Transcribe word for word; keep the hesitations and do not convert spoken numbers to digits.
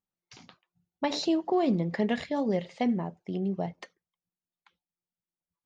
Mae lliw gwyn yn cynrychioli'r thema ddiniwed.